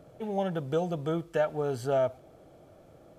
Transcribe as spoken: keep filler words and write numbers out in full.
wanted to build a boot that was uh,